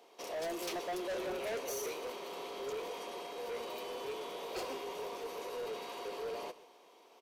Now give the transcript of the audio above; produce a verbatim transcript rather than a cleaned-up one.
Kaya hindi natanggal yung lights.